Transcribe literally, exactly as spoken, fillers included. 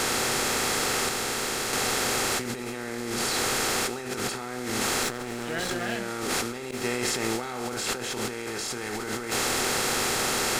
You've been here in this length of time. You've probably noticed uh, many days saying, wow, what a special day it is today. What a great